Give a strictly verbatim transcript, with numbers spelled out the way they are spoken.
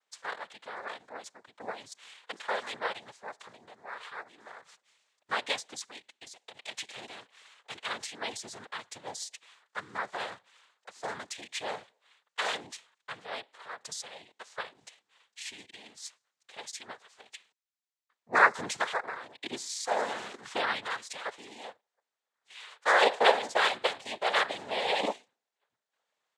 My guest this week is an educator, an anti-racism activist, a mother, a former teacher, and, I'm very proud to say, a friend. She is Kirsty Rutherford. Welcome to the hotline. It is so very nice to have you here. Hi, Kirsty. Thank you for having me.